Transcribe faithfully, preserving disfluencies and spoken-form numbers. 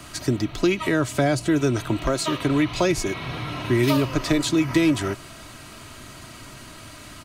It can deplete air faster than the compressor can replace it, creating a potentially dangerous